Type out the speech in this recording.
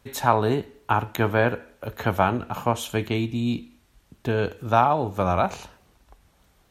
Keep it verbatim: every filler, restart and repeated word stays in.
talu ar gyfer y cyfan achos fe gei di dy ddal fel arall.